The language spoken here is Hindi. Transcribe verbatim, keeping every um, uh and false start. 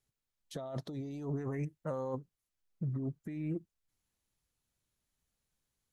चार तो यही हो गए भाई। यूपी,